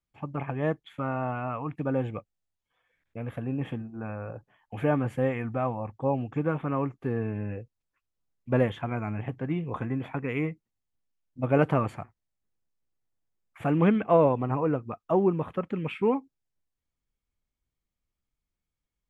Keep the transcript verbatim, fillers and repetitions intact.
بحضر حاجات، فقلت بلاش بقى، يعني خليني في ال وفيها مسائل بقى وارقام وكده، فانا قلت آه، بلاش، هبعد عن الحته دي وخليني في حاجه ايه مجالاتها واسعه. فالمهم اه ما انا هقول لك بقى، اول ما اخترت المشروع